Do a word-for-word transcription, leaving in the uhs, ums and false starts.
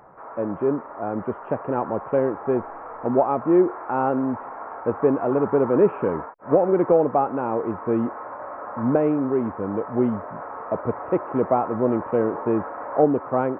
engine, um, just checking out my clearances and what have you, and there's been a little bit of an issue. What I'm going to go on about now is the main reason that we are particular about the running clearances on the crank